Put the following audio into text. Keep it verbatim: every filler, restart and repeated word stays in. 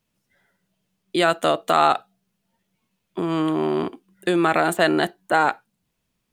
Ja tota, mm, ymmärrän sen, että